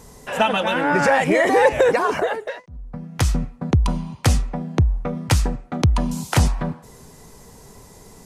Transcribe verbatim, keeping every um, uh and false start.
It's not my living room. Did y'all hear that? Y'all heard that?